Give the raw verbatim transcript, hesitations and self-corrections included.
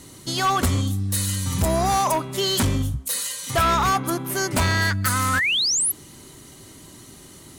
より大きい動物だ。